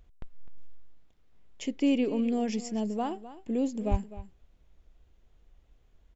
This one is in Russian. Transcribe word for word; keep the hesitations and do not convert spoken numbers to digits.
четыре умножить на два плюс два